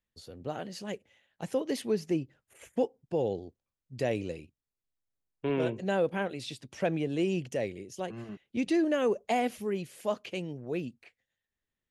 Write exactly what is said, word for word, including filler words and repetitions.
and blah. And it's like, I thought this was the football daily. Mm. But no, apparently it's just the Premier League daily. It's like, mm. you do know every fucking week